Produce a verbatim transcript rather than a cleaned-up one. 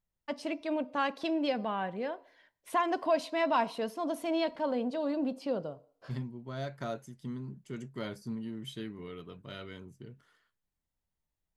çürük yumurta kim diye bağırıyor. Sen de koşmaya başlıyorsun. O da seni yakalayınca oyun bitiyordu. Bu baya Katil Kim'in çocuk versiyonu gibi bir şey bu arada. Baya benziyor.